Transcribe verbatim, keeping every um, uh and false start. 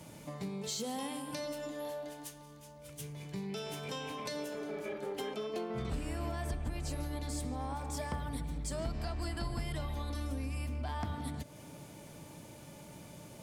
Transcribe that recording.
J'aime. He was a preacher in a small town, took up with a widow on a rebound.